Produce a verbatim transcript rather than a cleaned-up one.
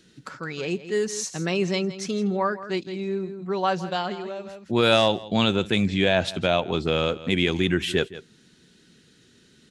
create this amazing teamwork that you realize the value of? Well, one of the things you asked about was a maybe a leadership